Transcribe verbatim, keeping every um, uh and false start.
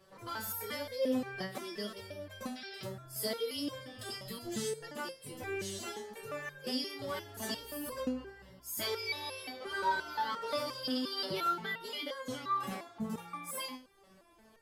va se lever, papier doré, celui qui touche papier touche. Et moi qui fou, c'est moi, brillant papier doré.